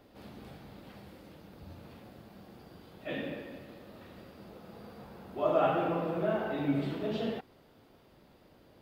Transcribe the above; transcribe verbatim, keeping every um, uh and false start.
حلو. واقدر اعتبر هنا ان مفيش بوتنشال